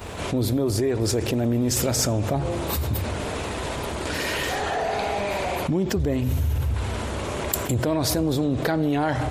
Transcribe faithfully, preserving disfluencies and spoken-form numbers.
com os meus erros aqui na ministração, tá? Muito bem. Então nós temos um caminhar